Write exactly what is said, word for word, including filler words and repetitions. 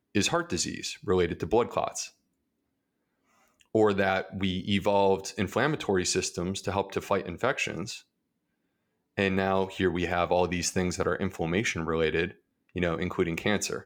is heart disease related to blood clots, or that we evolved inflammatory systems to help to fight infections. And now here we have all these things that are inflammation related, you know, including cancer.